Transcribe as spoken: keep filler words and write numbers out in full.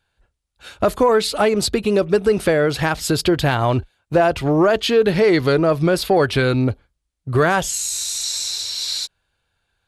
Of course, I am speaking of Middling Fair's half-sister town, that wretched haven of misfortune, Grass...